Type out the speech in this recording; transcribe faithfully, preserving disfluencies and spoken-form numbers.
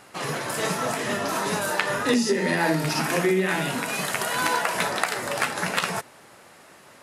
insieme al Ciao Viviani.